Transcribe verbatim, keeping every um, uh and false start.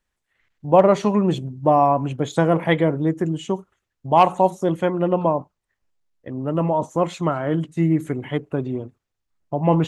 بره شغل مش ب... مش بشتغل حاجه ريليتد للشغل. بعرف افصل، فاهم ان انا ما ان انا ما اقصرش مع عيلتي في الحته دي يعني. هما مش